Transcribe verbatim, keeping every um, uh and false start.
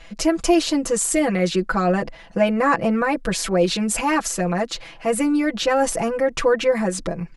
Temptation to sin, as you call it, lay not in my persuasions half so much as in your jealous anger toward your husband.